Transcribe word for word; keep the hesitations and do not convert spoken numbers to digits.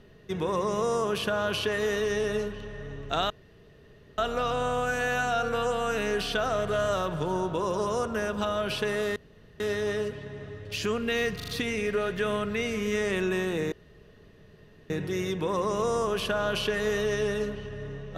বসাসে আলোয় আলোয় সারা ভুবন ভাসে শুনেছি রজনী এলে দিবস আসে